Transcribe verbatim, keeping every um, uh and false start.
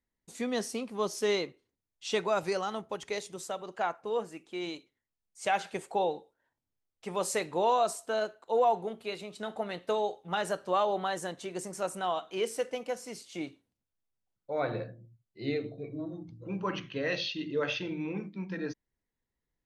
Filme assim que você chegou a ver lá no podcast do Sábado quatorze, que você acha que ficou, que você gosta, ou algum que a gente não comentou, mais atual ou mais antigo, assim, que você fala assim, não, ó, esse você tem que assistir. Olha, eu, com o com o podcast eu achei muito interessante